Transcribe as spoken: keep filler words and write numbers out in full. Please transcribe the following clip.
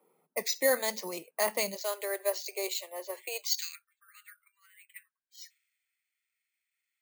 Experimentally, ethane is under investigation as a feedstock for other commodity chemicals.